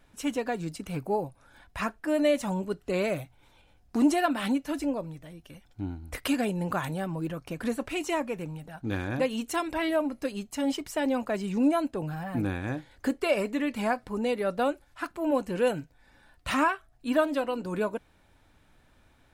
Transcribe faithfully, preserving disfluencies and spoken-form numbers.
체제가 유지되고 박근혜 정부 때 문제가 많이 터진 겁니다. 이게. 음. 특혜가 있는 거 아니야 뭐 이렇게. 그래서 폐지하게 됩니다. 네. 그러니까 이천팔 년부터 이천십사 년까지 육 년 동안 네. 그때 애들을 대학 보내려던 학부모들은 다 이런저런 노력을